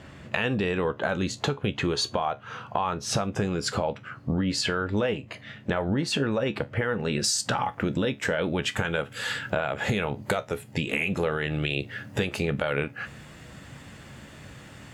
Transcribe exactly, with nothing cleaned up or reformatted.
ended, or at least took me to a spot on something that's called Reeser Lake. Now, Reeser Lake apparently is stocked with lake trout, which kind of, uh, you know, got the, the angler in me thinking about it.